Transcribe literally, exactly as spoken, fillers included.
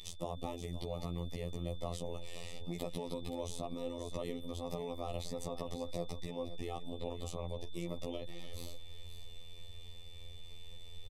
nostaa bändin tuotannon tietylle tasolle. Mitä tuolta on tulossa? Mä en odota, ja nyt mä saatan olla väärässä, sieltä saattaa tulla täyttä timanttia, mutta odotusarvot eivät ole